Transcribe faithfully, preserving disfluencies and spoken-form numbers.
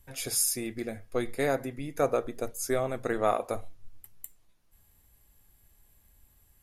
Inaccessibile, poiché adibita ad abitazione privata.